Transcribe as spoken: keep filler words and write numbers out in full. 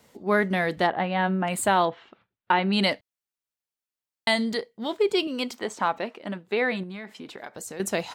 word nerd that I am myself, I mean it. And we'll be digging into this topic in a very near future episode, so I